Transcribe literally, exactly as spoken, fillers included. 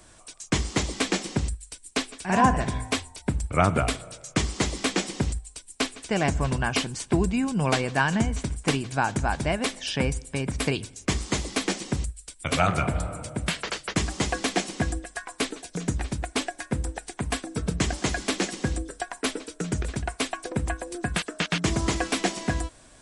Radar. Radar. Telefon u našem studiju nula jedanaest tri dva dva devet šest pet tri. Radar.